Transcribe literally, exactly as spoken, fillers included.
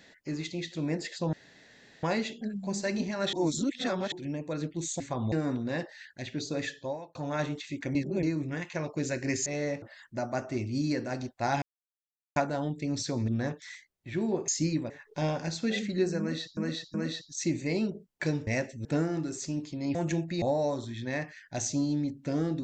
existem instrumentos que são mais conseguem relaxar os que jamais, né? Por exemplo, o som famoso, né? As pessoas tocam lá, a gente fica, meu Deus, não é aquela coisa agressiva da bateria, da guitarra, cada um tem o seu, né? Ju, Silva, a- as suas filhas, elas, elas, elas se veem cantando, assim, que nem de um piosos, né? Assim, imitando